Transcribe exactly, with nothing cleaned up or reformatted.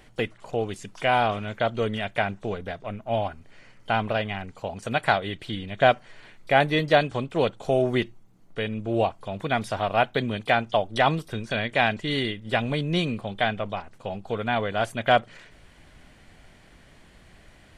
ติดโควิด สิบเก้า นะครับโดยมีอาการป่วยแบบอ่อนๆตามรายงานของสำนักข่าว เอ พี นะครับการยืนยันผลตรวจโควิดเป็นบวกของผู้นำสหรัฐเป็นเหมือนการตอกย้ำถึงสถานการณ์ที่ยังไม่นิ่งของการระบาดของโคโรนาไวรัสนะครับ